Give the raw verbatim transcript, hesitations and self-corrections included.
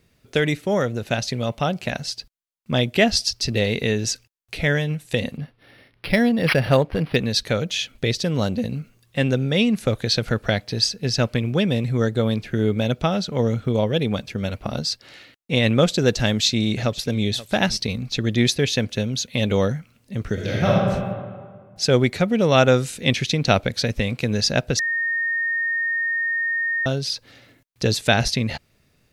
thirty-four of the Fasting Well podcast. My guest today is Karen Finn. Karen is a health and fitness coach based in London, and the main focus of her practice is helping women who are going through menopause or who already went through menopause. And most of the time, she helps them use fasting to reduce their symptoms and or improve their health. So we covered a lot of interesting topics, I think, in this episode. Does fasting